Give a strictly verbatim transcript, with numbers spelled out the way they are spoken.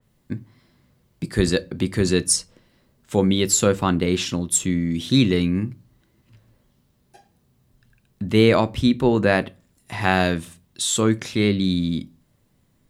because it, because it's, for me, it's so foundational to healing. There are people that have so clearly